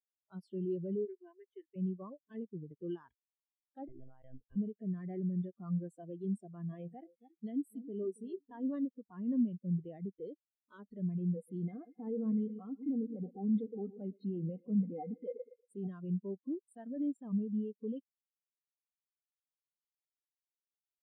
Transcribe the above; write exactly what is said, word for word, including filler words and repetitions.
ஆஸ்திரேலிய வெளியுறவு அமைச்சர் பெனி வாங் அழைப்பு விடுத்துள்ளார். கடந்த வாரம் அமெரிக்க நாடாளுமன்ற காங்கிரஸ் அவையின் சபாநாயகர் நான்சி பெலோசி தாய்வானுக்கு பயணம் மேற்கொண்டதை அடுத்து ஆத்திரமடைந்த சீனா தாய்வானை ஆக்கிரமிப்பது போன்ற போர் பயிற்சியை மேற்கொண்டதை அடுத்து சீனாவின் போக்கு சர்வதேச அமைதியை குலை